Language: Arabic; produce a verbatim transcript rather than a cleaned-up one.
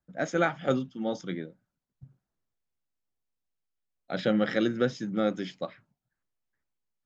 اسئله في حدود في مصر كده، عشان ما خليت بس دماغي تشطح.